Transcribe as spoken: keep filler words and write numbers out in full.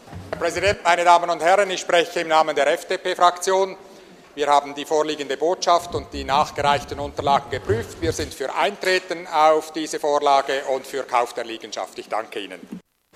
Herr Präsident, meine Damen und Herren! Ich spreche im Namen der F D P-Fraktion. Wir haben die vorliegende Botschaft und die nachgereichten Unterlagen geprüft. Wir sind für Eintreten auf diese Vorlage und für Kauf der Liegenschaft. Ich danke Ihnen.